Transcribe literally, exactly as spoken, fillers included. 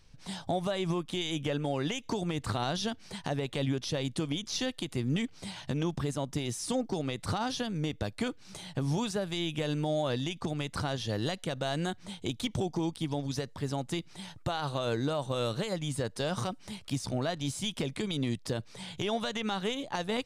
On va évoquer également les courts-métrages avec Alyosha Itovic qui était venu nous présenter son court-métrage, mais pas que. Vous avez également les courts-métrages La Cabane et Quiproquo qui vont vous être présentés par leurs réalisateurs qui seront là d'ici quelques minutes. Et on va démarrer avec